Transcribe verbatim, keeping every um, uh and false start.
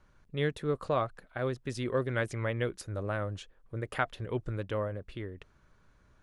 Near two o'clock, I was busy organizing my notes in the lounge when the captain opened the door and appeared.